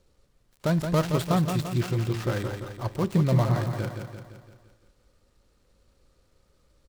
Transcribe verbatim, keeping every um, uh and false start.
Стань спершу сам чистішим душею, а потім намагайся.